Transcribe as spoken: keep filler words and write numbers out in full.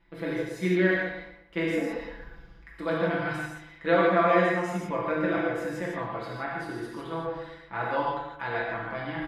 Muy feliz. Silvia, ¿qué dices? Tú cuéntame más. Creo que ahora es más importante la presencia como personaje, su discurso ad hoc a la campaña.